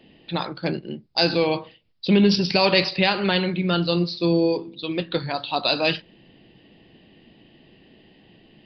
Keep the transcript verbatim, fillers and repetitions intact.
knacken könnten. Also zumindest ist laut Expertenmeinung, die man sonst so, so mitgehört hat. Also ich